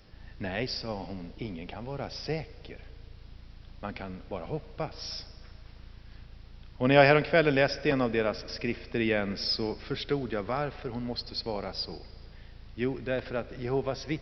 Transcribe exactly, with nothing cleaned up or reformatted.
Nej, sa hon, ingen kan vara säker. Man kan bara hoppas. Och när jag häromkvällen läste en av deras skrifter igen så förstod jag varför hon måste svara så. Jo, därför att Jehovas vittnen